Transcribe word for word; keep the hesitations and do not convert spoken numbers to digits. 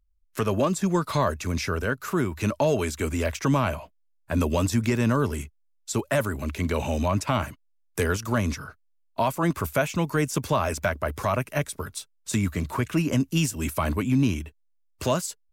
For the ones who work hard to ensure their crew can always go the extra mile, and the ones who get in early so everyone can go home on time, there's Grainger, offering professional-grade supplies backed by product experts so you can quickly and easily find what you need. Plus,